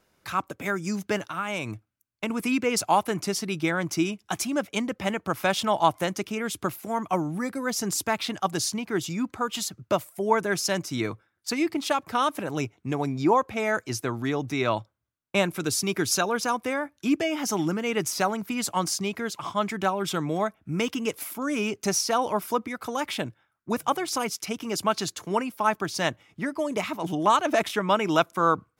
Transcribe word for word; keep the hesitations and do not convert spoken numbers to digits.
Cop the pair you've been eyeing. And with eBay's Authenticity Guarantee, a team of independent professional authenticators perform a rigorous inspection of the sneakers you purchase before they're sent to you, so you can shop confidently knowing your pair is the real deal. And for the sneaker sellers out there, eBay has eliminated selling fees on sneakers one hundred dollars or more, making it free to sell or flip your collection. With other sites taking as much as twenty-five percent, you're going to have a lot of extra money left for